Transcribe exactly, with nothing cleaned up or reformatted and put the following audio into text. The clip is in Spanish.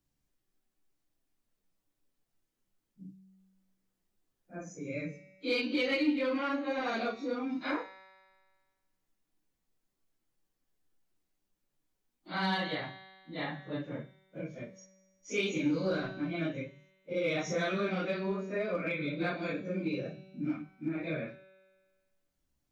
Así es. ¿Quién quiere el idioma la, la opción A? Ah, ya, ya, perfecto, perfecto. Sí, sin duda, imagínate. Eh, hacer algo que no te guste, horrible, la muerte en vida. No, nada que ver.